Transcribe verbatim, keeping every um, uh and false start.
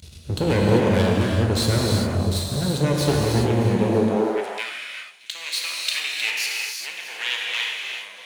Until I woke me, I heard a sound in the house, and I was not certain if anyone had ever